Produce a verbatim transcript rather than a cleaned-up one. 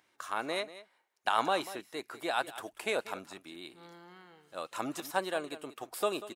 간에 남아 있을 때 그게 아주 독해요. 담즙이. 음. 어, 담즙산이라는 게 좀 독성이 있기